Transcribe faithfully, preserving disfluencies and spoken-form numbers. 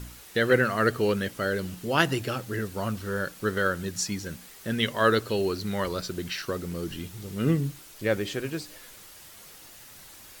Yeah, I read an article and they fired him. Why they got rid of Ron Rivera mid-season? And the article was more or less a big shrug emoji. Like, mm. Yeah, they should have just...